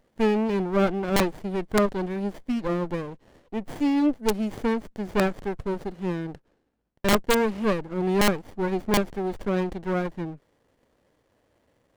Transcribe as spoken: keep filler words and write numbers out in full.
thin and rotten ice he had felt under his feet all day. It seemed that he sensed disaster close at hand, out there ahead on the ice where his master was trying to drive him.